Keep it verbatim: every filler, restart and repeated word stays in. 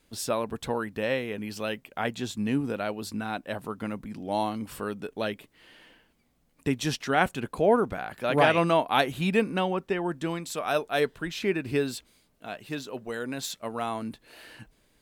celebratory day. And he's like, I just knew that I was not ever going to be long for the, like, they just drafted a quarterback. Like, right. I don't know. I He didn't know what they were doing. So I, I appreciated his, uh, his awareness around